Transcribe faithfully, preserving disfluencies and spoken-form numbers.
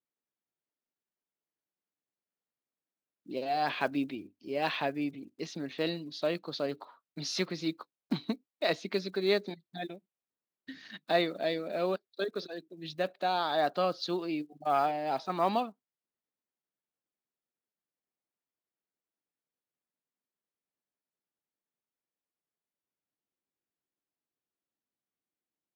يا حبيبي يا حبيبي، اسم الفيلم سايكو سايكو مش سيكو سيكو. سيكو سيكو ديت مش حلو. ايوه ايوه، هو سايكو سايكو، مش ده بتاع طه دسوقي وعصام عمر؟